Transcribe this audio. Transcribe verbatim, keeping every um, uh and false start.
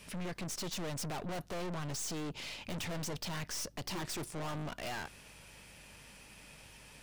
from your constituents about what they want to see in terms of tax uh, tax reform uh,